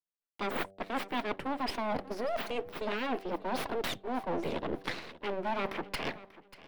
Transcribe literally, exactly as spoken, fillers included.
das respiratorische Syncytialvirus und Noroviren, ein Viral-Cocktail.